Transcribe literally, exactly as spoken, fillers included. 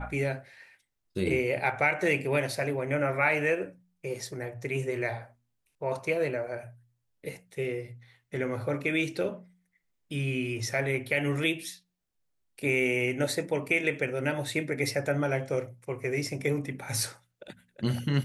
rápida. Sí. Eh, aparte de que, bueno, sale Winona Ryder, es una actriz de la hostia, de la, este, de lo mejor que he visto. Y sale Keanu Reeves, que no sé por qué le perdonamos siempre que sea tan mal actor, porque dicen que es un tipazo.